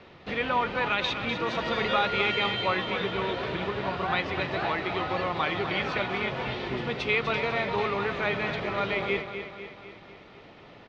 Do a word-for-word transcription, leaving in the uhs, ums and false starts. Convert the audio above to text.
grill hall पे rush की तो सबसे बड़ी बात यह है कि हम क्वालिटी के जो बिल्कुल भी कॉम्प्रोमाइज़ नहीं करते क्वालिटी के ऊपर, और हमारी जो डील्स चल रही हैं उसमें छः बर्गर हैं, दो लोडेड फ्राइज हैं चिकन वाले, ये